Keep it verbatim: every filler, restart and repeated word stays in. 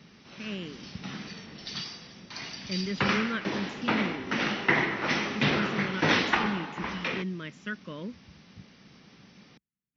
Hey. And this will not continue. This person will not continue to be in my circle.